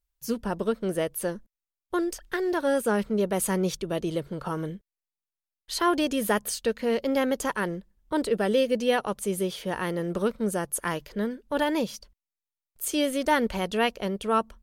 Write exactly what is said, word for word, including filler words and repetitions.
super Brückensätze. Und andere sollten dir besser nicht über die Lippen kommen. Schau dir die Satzstücke in der Mitte an und überlege dir, ob sie sich für einen Brückensatz eignen oder nicht. Ziehe sie dann per Drag and Drop